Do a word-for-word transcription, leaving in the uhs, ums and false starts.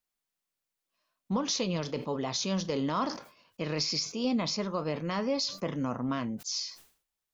Molts senyors de poblacions del nord es resistien a ser governades per normands.